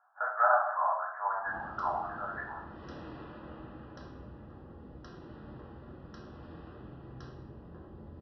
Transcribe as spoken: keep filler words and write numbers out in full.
Her grandfather joined in the conversation.